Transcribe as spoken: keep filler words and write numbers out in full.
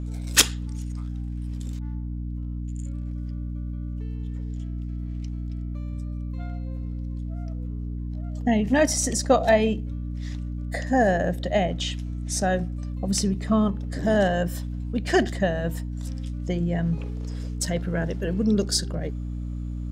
Now you've noticed it's got a curved edge, so obviously we can't curve, we could curve the um, tape around it, but it wouldn't look so great.